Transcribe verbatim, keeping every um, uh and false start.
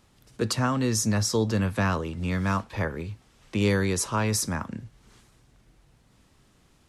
The town is nestled in a valley near Mount Perry, the area's highest mountain.